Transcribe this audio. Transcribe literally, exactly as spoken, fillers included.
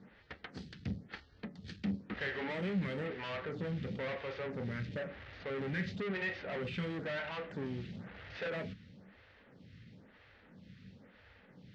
Okay, good morning. My name is Marcus, the product person from Master. So in the next two minutes, I will show you guys how to set up